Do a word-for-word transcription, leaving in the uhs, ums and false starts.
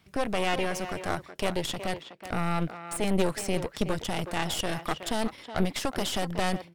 Körbejárja azokat a kérdéseket a szén-dioxid kibocsátás kapcsán, amik sok esetben